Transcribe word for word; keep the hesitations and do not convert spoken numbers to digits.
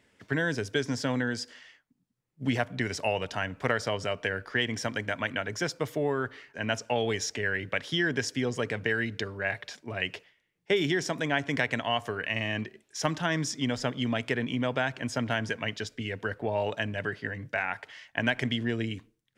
Entrepreneurs, as business owners, we have to do this all the time, put ourselves out there, creating something that might not exist before. And that's always scary. But here, this feels like a very direct, like, hey, here's something I think I can offer. And sometimes, you know, some you might get an email back, and sometimes it might just be a brick wall and never hearing back. And that can be really